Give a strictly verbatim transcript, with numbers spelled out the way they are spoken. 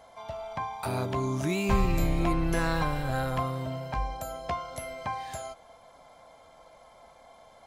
I believe now.